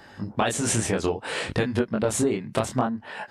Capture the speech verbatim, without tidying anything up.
Und meistens ist es ja so. Dann wird man das sehen. Was man